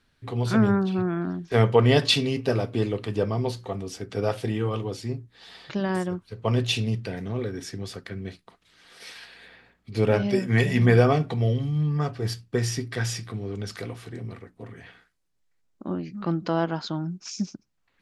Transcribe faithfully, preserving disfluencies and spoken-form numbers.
¿Cómo se me, enchi- Ujú, se me ponía chinita la piel, lo que llamamos cuando se te da frío o algo así? Se, claro. se pone chinita, ¿no? Le decimos acá en México. Durante, y me, y me Verde. daban como una especie casi como de un escalofrío me recorría. Uy, con toda razón.